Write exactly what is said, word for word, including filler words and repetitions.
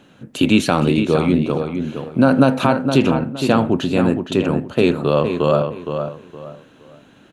体力上的一个运动。那那它这种相互之间的这种配合和和